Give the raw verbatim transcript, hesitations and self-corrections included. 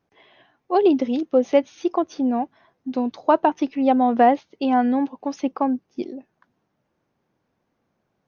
Olydri possède six continents, dont trois particulièrement vastes et un nombre conséquent d'îles.